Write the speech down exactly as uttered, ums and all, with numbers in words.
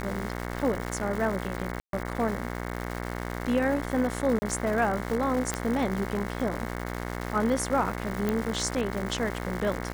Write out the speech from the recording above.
Scotland, poets are relegated to a corner. The earth and the fullness thereof belongs to the men who can kill. On this rock have the English state and church been built.